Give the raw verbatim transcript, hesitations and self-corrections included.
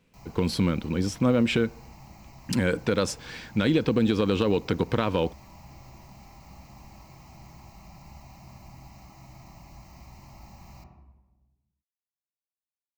konsumentów. No i zastanawiam się teraz, na ile to będzie zależało od tego prawa,